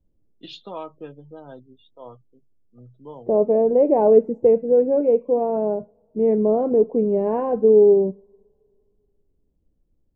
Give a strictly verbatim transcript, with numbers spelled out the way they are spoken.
Stop, é verdade, stop. Muito bom. Stop era legal. Esses tempos eu joguei com a minha irmã, meu cunhado.